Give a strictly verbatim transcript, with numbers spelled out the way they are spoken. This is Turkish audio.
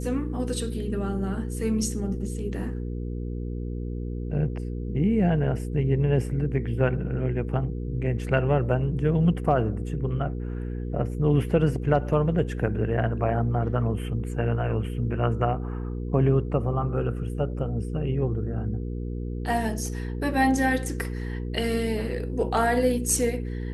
O da çok iyiydi valla. Sevmiştim o diziyi de. Evet. İyi yani aslında yeni nesilde de güzel rol yapan gençler var. Bence umut vaat edici bunlar. Aslında uluslararası platforma da çıkabilir. Yani bayanlardan olsun, Serenay olsun biraz daha Hollywood'da falan böyle fırsat tanınsa iyi olur yani. Evet ve bence artık e, bu aile içi